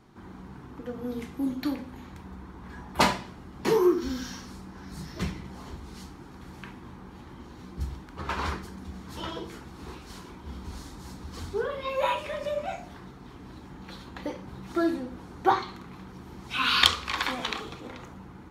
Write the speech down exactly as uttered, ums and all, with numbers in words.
Udah bunyi buntu. Baju.